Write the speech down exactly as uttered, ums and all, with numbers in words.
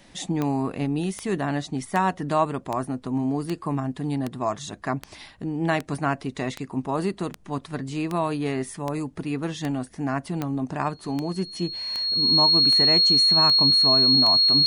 današnju emisiju, današnji sat dobro poznatom muzikom Antonina Dvoržaka. Najpoznatiji češki kompozitor potvrđivao je svoju privrženost nacionalnom pravcu u muzici, moglo bi se reći svakom svojom notom.